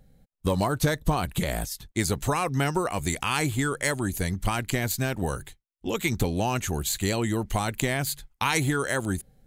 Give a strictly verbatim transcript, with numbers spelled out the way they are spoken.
The MarTech Podcast is a proud member of the I Hear Everything Podcast Network. Looking to launch or scale your podcast? I Hear Everything